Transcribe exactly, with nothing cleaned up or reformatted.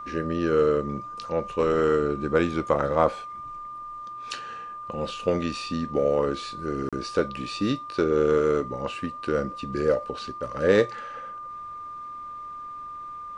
J'ai mis euh, entre euh, des balises de paragraphes en strong ici, bon, euh, stade du site, euh, bon, ensuite un petit B R pour séparer.